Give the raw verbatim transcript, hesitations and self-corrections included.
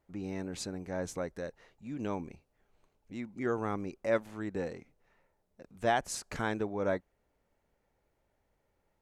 B. Anderson and guys like that, you know me. You, you're around me every day. That's kind of what I